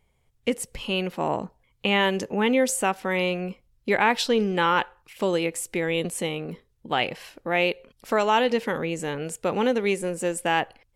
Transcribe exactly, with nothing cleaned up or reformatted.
It's painful. And when you're suffering, you're actually not fully experiencing life, right? For a lot of different reasons. But one of the reasons is that